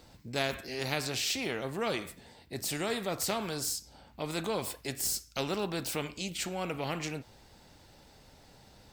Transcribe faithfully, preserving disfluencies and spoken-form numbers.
that it has a shear of roiv. It's roiv atzamis of the guf. It's a little bit from each one of a hundred.